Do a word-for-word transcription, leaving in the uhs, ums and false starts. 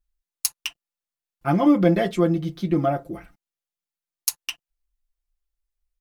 Ang'o ma Bendeachwa nigi kido marakwar?